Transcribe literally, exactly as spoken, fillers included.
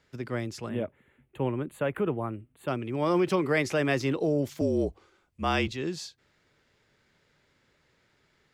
for the Grand Slam yep. tournament. So he could have won so many more. And we're talking Grand Slam as in all four majors.